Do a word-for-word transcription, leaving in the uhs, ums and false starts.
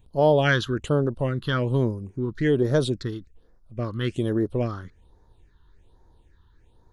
All eyes were turned upon Calhoun, who appeared to hesitate about making a reply.